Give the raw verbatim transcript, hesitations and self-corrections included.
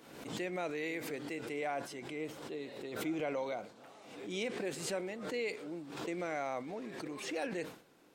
El tema de F T T H, que es de, de fibra al hogar. Y es precisamente un tema muy crucial de